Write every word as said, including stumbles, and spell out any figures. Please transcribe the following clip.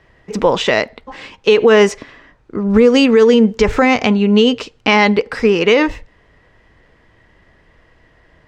It's bullshit. It was really, really different and unique and creative.